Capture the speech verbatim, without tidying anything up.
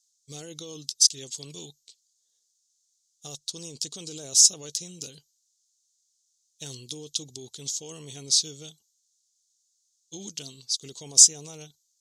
Marigold skrev på en bok. Att hon inte kunde läsa var ett hinder. Ändå tog boken form i hennes huvud. Orden skulle komma senare,